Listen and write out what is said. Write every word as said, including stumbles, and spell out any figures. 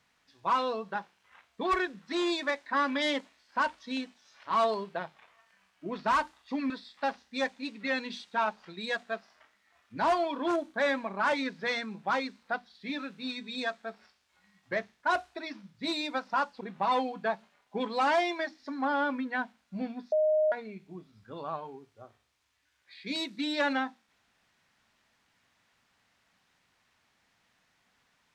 valda, turdzive camet sacīt salda, uz atsumstas tiek ikdienišķās lietas, nav rūpēm, raizēm vaistat sirdī vietas, bet katris dzīves acuri bauda, kur laimes māmiņa mums aigus glauda. Šī diena